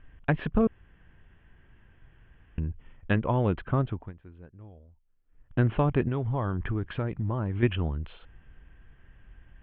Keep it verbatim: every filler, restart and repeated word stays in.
I suppose, and all its consequences at Knowle, and thought it no harm to excite my vigilance.